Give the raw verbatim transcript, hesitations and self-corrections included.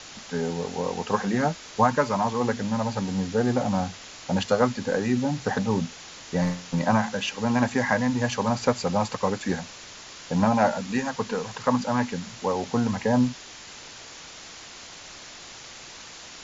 وتروح ليها وهكذا. انا عاوز اقول لك ان انا مثلا بالنسبه لي لا انا انا اشتغلت تقريبا في حدود يعني انا الشغلانه اللي انا فيها حاليا دي هي الشغلانه السادسه اللي انا استقريت فيها، انما انا قبليها كنت رحت خمس اماكن وكل مكان